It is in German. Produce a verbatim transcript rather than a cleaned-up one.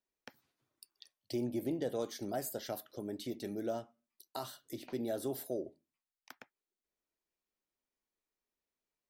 Den Gewinn der deutschen Meisterschaft kommentierte Müller: „Ach, ich bin ja so froh.